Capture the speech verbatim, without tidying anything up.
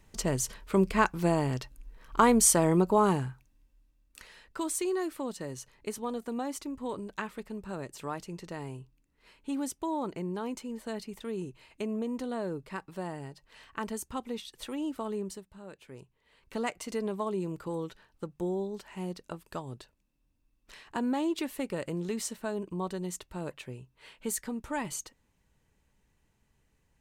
from Cape Verde. I'm Sarah Maguire. Coursino Fortes is one of the most important African poets writing today. He was born in nineteen thirty-three in Mindelo, Cape Verde, and has published three volumes of poetry, collected in a volume called The Bald Head of God. A major figure in Lusophone modernist poetry, his compressed